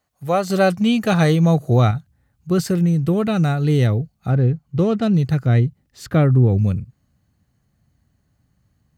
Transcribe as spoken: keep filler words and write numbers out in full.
वाजरातनि गाहाय मावख'आ बोसोरनि द' दानआ लेहआव आरो द' दाननि थाखाय स्कार्दुआवमोन।